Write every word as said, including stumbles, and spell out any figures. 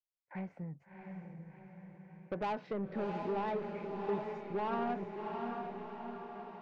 presence. The Baal Shem Tov's light is suave.